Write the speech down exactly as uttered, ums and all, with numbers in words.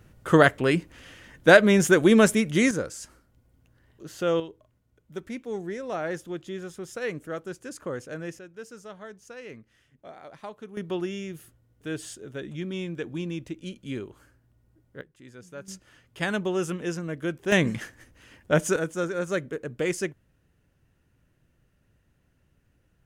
correctly, that means that we must eat Jesus. So the people realized what Jesus was saying throughout this discourse, and they said, this is a hard saying. Uh, how could we believe this, that you mean that we need to eat you? Right, Jesus, that's cannibalism isn't a good thing. that's, that's, that's like a basic